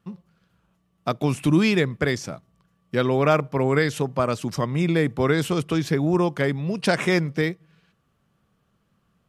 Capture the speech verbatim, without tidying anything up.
a construir empresa y a lograr progreso para su familia, y por eso estoy seguro que hay mucha gente